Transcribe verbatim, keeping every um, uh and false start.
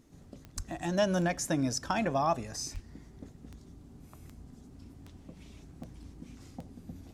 And then the next thing is kind of obvious.